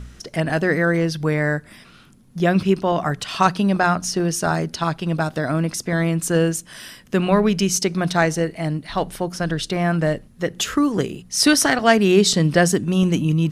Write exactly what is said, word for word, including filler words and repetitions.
and other areas where young people are talking about suicide, talking about their own experiences, the more we destigmatize it and help folks understand that that truly suicidal ideation doesn't mean that you need